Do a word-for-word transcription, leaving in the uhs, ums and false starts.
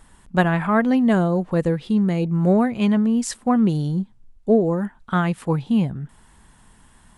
but I hardly know whether he made more enemies for me or I for him.